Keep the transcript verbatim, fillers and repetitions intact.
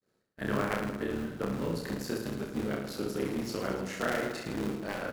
I know I haven't been the most consistent with new episodes lately, so I will try to uh,